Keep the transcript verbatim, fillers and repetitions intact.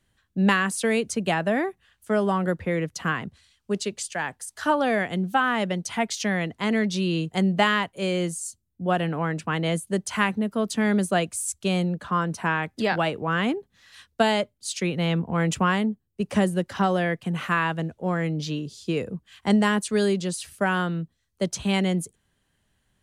macerate together for a longer period of time, which extracts color and vibe and texture and energy. And that is what an orange wine is. The technical term is like skin contact yeah. white wine, but street name orange wine because the color can have an orangey hue. And that's really just from the tannins